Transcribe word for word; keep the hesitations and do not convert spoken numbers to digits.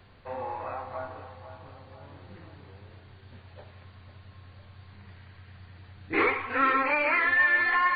بسم الله